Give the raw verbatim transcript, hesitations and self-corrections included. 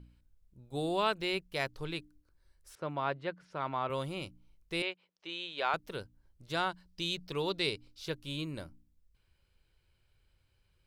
गोवा दे Catholic समाजक समारोहें ते तीयात्र जां तीत्रो दे शकीन न।